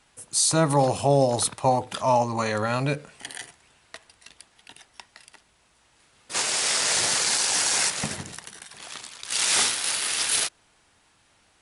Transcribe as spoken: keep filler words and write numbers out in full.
several holes poked all the way around it.